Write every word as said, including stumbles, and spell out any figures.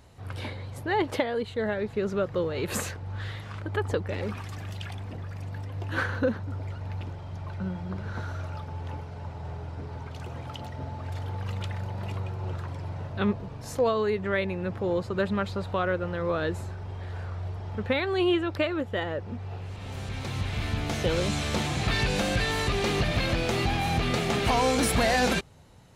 He's not entirely sure how he feels about the waves, but that's okay. I'm slowly draining the pool, so there's much less water than there was. But apparently he's okay with that. Silly. Always wear the